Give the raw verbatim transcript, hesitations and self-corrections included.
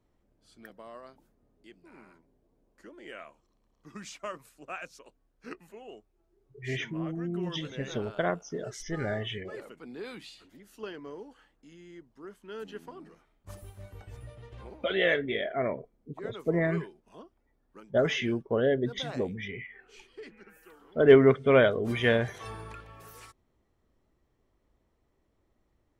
Snabara Ibna. Kumiao. Bouchard Flazzle. Vul. Żeśmy są pracy, a syna żyją. Energie, ano. Gospodin. Další úkol je vytřít louži. Tady u doktora je louže.